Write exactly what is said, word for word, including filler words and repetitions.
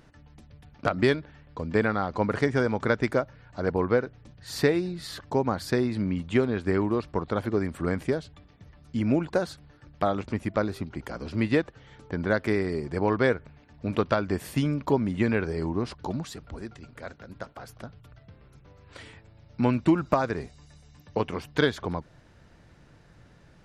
También condenan a Convergencia Democrática a devolver seis coma seis millones de euros por tráfico de influencias y multas para los principales implicados. Millet tendrá que devolver un total de cinco millones de euros. ¿Cómo se puede trincar tanta pasta? Montul padre, otros tres coma cuatro